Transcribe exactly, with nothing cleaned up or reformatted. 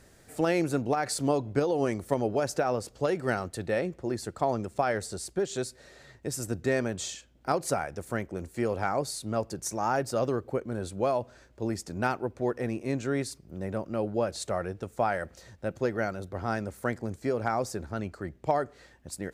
Flames and black smoke billowing from a West Allis playground today. Police are calling the fire suspicious. This is the damage outside the Franklin Fieldhouse, melted slides, other equipment as well. Police did not report any injuries, and they don't know what started the fire. That playground is behind the Franklin Fieldhouse in Honey Creek Park. It's near